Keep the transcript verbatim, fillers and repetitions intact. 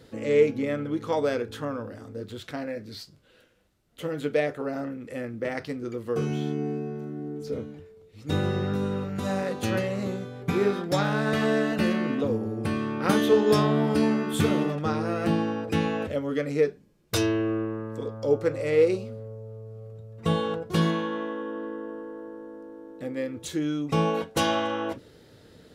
A again, we call that a turnaround. That just kind of just turns it back around and back into the verse. So, that train is winding low. I'm so lonesome. I, and we're going to hit the open A. And then two.